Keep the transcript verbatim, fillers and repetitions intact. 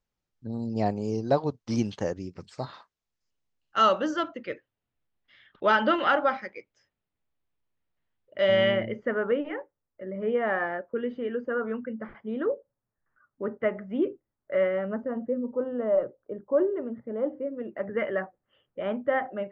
مم، يعني لغوا الدين تقريبا، صح؟ اه بالظبط كده. وعندهم اربع حاجات. آه مم. السببية، اللي هي كل شيء له سبب يمكن تحليله. والتجزيء، آه مثلا فهم كل الكل من خلال فهم الأجزاء له. يعني انت ما